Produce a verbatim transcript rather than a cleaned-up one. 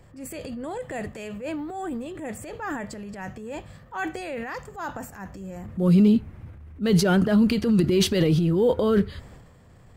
जिसे इग्नोर करते हुए मोहिनी घर से बाहर चली जाती है और देर रात वापस आती है। मोहिनी, मैं जानता हूँ कि तुम विदेश में रही हो और